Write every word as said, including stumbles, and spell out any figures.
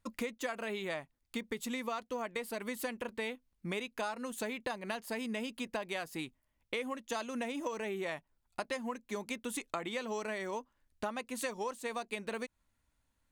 ਖਿਝ ਚੜ੍ਹ ਰਹੀ ਹੈ ਕਿ ਪਿਛਲੀ ਵਾਰ ਤੁਹਾਡੇ ਸਰਵਿਸ ਸੈਂਟਰ 'ਤੇ ਮੇਰੀ ਕਾਰ ਨੂੰ ਸਹੀ ਢੰਗ ਨਾਲ ਸਹੀ ਨਹੀਂ ਕੀਤਾ ਗਿਆ ਸੀ। ਇਹ ਹੁਣ ਚਾਲੂ ਨਹੀਂ ਹੋ ਰਹੀ ਹੈ ਅਤੇ ਹੁਣ ਕਿਉਂਕਿ ਤੁਸੀਂ ਅੜੀਅਲ ਹੋ ਰਹੇ ਹੋ, ਤਾਂ ਮੈਂ ਕਿਸੇ ਹੋਰ ਸੇਵਾ ਕੇਂਦਰ ਵਿੱਚ